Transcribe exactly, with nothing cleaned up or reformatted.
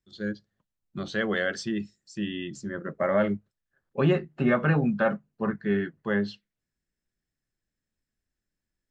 Entonces, no sé, voy a ver si, si, si me preparo algo. Oye, te iba a preguntar, porque pues